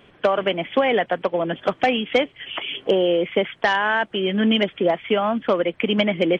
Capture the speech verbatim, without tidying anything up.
sector Venezuela, tanto como en nuestros países, eh, se está pidiendo una investigación sobre crímenes de lesa